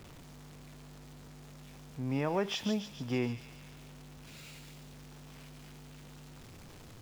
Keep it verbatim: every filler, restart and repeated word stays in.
мелочный день